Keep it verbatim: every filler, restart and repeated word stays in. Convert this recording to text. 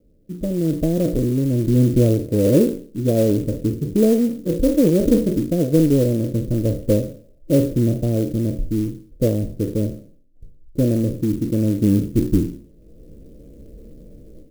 Ήταν πάρα πολύ εναντίον του αλκοόλ για όλους αυτούς τους λόγους, οπότε εγώ προσωπικά δεν μπορώ να τον φανταστώ έτσι να πάει και να πιει το άσχετο και να μεθύσει και να γίνει σπιτί.